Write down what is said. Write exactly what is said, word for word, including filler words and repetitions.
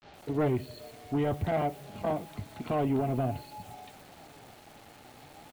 the race. We are proud to call you one of us.